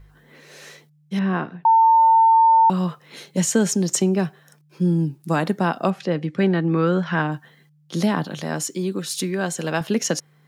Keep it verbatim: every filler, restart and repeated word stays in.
Ja, og jeg sidder sådan og tænker, hmm, hvor er det bare ofte, at vi på en eller anden måde har lært at lade os ego styre os, eller i hvert fald ikke så